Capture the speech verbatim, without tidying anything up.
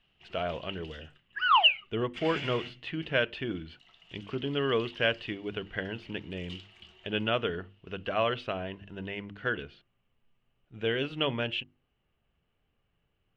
style underwear. The report notes two tattoos, including the rose tattoo with her parents' nicknames and another with a dollar sign and the name Curtis. There is no mention